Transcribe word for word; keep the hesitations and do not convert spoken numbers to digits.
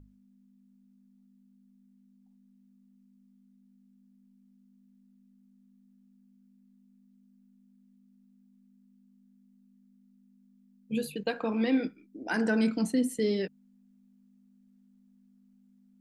Je suis d'accord. Même un dernier conseil, c'est